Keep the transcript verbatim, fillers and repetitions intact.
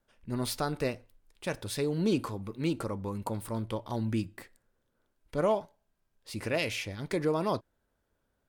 nonostante, certo, sei un microb, microbo in confronto a un big, però si cresce, anche giovanotti.